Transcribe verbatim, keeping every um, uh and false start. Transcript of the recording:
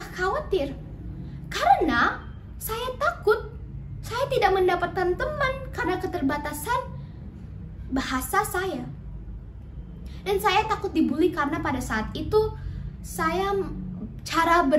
khawatir. Karena saya takut saya tidak mendapatkan teman karena keterbatasan bahasa saya. Dan saya takut dibully karena pada saat itu saya cara ber